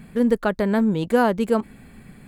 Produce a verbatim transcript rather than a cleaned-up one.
பேருந்து கட்டணம் மிக அதிகம்.